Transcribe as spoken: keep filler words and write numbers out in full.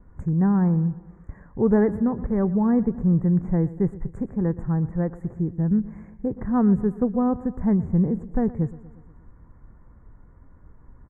nine. Although it's not clear why the kingdom chose this particular time to execute them, it comes as the world's attention is focused